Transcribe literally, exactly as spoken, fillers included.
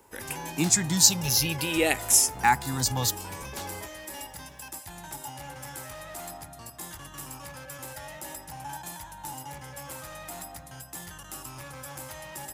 Introducing the Z D X, Acura's most